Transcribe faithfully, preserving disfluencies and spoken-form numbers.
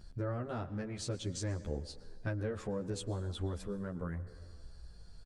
There are not many such examples, and therefore this one is worth remembering.